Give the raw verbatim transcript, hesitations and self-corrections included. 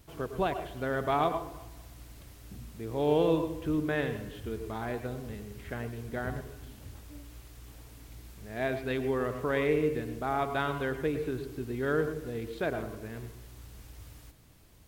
perplexed thereabout, behold, two men stood by them in shining garments. And as they were afraid and bowed down their faces to the earth, they said unto them,